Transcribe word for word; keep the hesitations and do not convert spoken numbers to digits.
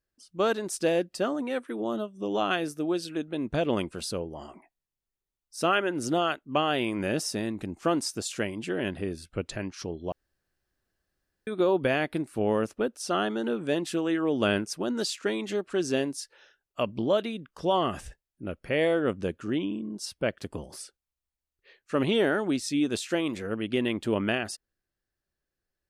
but instead telling everyone of the lies the wizard had been peddling for so long. Simon's not buying this and confronts the stranger and his potential lies. You go back and forth, but Simon eventually relents when the stranger presents a bloodied cloth and a pair of the green spectacles. From here, we see the stranger beginning to amass